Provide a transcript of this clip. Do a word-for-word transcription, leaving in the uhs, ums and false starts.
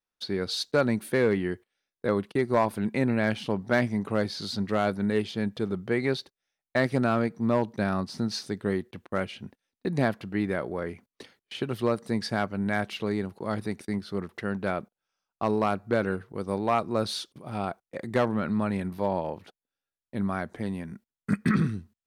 say a stunning failure that would kick off an international banking crisis and drive the nation into the biggest economic meltdown since the Great Depression. Didn't have to be that way. Should have let things happen naturally, and of course, I think things would have turned out a lot better with a lot less uh, government money involved, in my opinion.